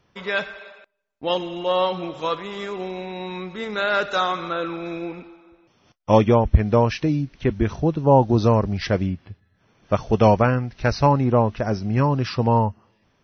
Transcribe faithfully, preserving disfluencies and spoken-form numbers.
والله خبیر بما تعملون. آیا پنداشته اید که به خود واگذار می شوید و خداوند کسانی را که از میان شما